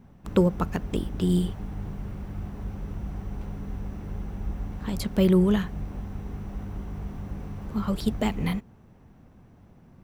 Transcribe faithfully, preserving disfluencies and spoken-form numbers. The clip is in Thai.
ตัวปกติดีใครจะไปรู้ล่ะว่าเขาคิดแบบนั้น